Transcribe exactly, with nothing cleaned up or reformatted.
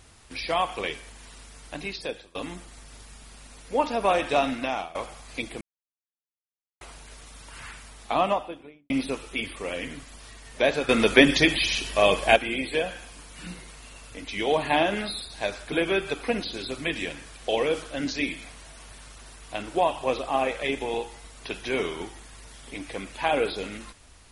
sharply. And he said to them, "What have I done now in comparison? Are not the gleanings of Ephraim better than the vintage of Abiezer? Into your hands hath delivered the princes of Midian, Oreb and Zeb. And what was I able to do in comparison